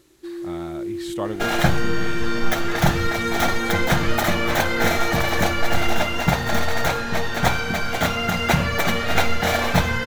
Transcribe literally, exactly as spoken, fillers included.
Uh, he started with...